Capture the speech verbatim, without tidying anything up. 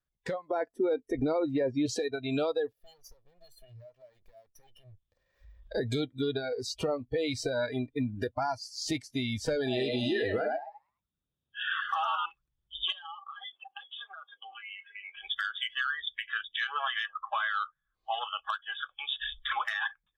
come back to a technology, as you say, that in other fields of industry have like uh, taken a good, good, uh, strong pace uh, in, in the past sixty, seventy, eighty years, right? Um, yeah, I, I tend not to believe in conspiracy theories because generally they require all of the participants to act